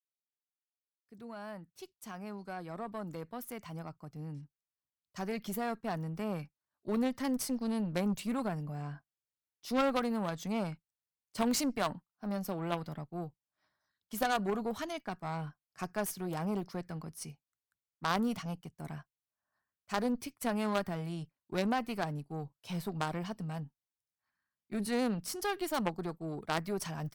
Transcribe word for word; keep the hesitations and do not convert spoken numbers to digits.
그동안 틱 장애우가 여러 번 내 버스에 다녀갔거든. 다들 기사 옆에 앉는데 오늘 탄 친구는 맨 뒤로 가는 거야. 중얼거리는 와중에 정신병 하면서 올라오더라고. 기사가 모르고 화낼까봐 가까스로 양해를 구했던 거지. 많이 당했겠더라. 다른 틱 장애우와 달리 외마디가 아니고 계속 말을 하더만. 요즘 친절기사 먹으려고 라디오 잘 안